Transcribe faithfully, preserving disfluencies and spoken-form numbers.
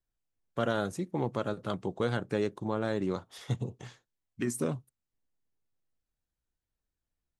para, sí, como para tampoco dejarte ahí como a la deriva. ¿Listo?